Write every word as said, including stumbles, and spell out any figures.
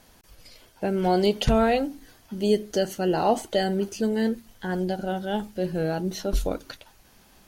Beim Monitoring wird der Verlauf der Ermittlungen anderer Behörden verfolgt.